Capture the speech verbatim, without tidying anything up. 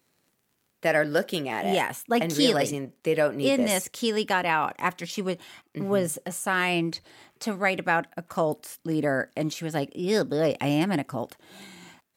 that are looking at it. Yes, like and Keely. Realizing they don't need In this. In this, Keely got out after she was, mm-hmm. was assigned to write about a cult leader, and she was like, ew, boy, I am in a cult.